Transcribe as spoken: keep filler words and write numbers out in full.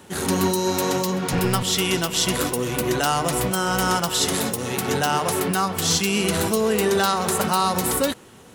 נפשי נפשי חוי לאבס נא נפשי חוי לאבס נפשי חוי לאבס